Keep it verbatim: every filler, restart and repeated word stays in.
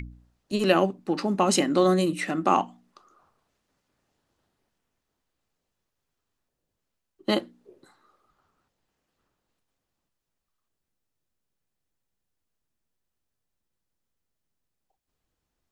医疗补充保险都能给你全报。嗯，